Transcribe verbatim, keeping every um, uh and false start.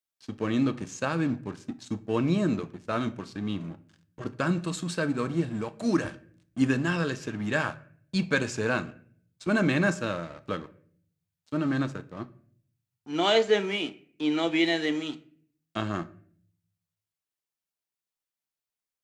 suponiendo que saben por sí, suponiendo que saben por sí mismos. Por tanto, su sabiduría es locura y de nada les servirá y perecerán. Suena amenaza, Flaco. Suena amenaza esto, ¿eh? No es de mí y no viene de mí. Ajá.